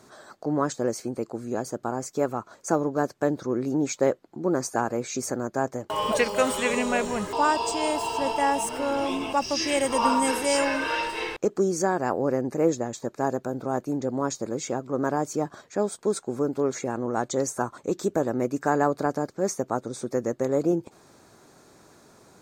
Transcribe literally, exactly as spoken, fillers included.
Cu moaștele Sfintei Cuvioase Parascheva s-au rugat pentru liniște, bunăstare și sănătate. Încercăm să devenim mai buni. Pace sufletească, apropiere de Dumnezeu. Epuizarea, ore întregi de așteptare pentru a atinge moaștele și aglomerația și-au spus cuvântul și anul acesta. Echipele medicale au tratat peste patru sute de pelerini.